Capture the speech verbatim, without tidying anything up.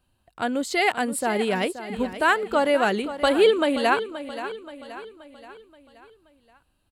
अनुशे अंसारी आई भुगतान करे वाली पहिल महिला